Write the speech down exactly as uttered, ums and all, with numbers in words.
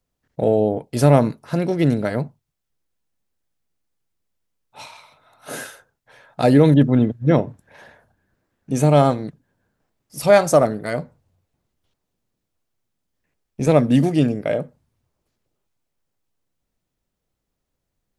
어, 이 사람 한국인인가요? 아, 이런 기분이군요. 이 사람 서양 사람인가요? 이 사람 미국인인가요?